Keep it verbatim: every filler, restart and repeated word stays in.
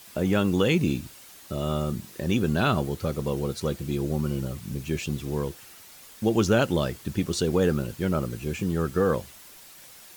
a young lady, um, and even now we'll talk about what it's like to be a woman in a magician's world. What was that like? Did people say, wait a minute, you're not a magician, you're a girl?